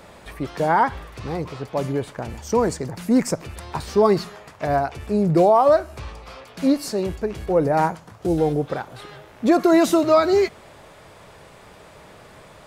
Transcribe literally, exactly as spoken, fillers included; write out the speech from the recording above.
ficar, né? Então você pode diversificar em ações, renda fixa, ações é, em dólar e sempre olhar o longo prazo. Dito isso, Doni...